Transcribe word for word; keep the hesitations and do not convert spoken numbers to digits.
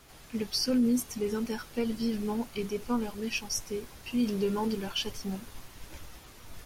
Le psaulmiste les interpelle vivement et dépeint leur méchanceté, puis il demande leur châtiment.